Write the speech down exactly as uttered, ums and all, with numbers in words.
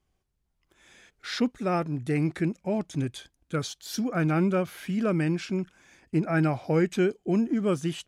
Schubladendenken ordnet das Zueinander vieler Menschen in einer heute unübersichtbaren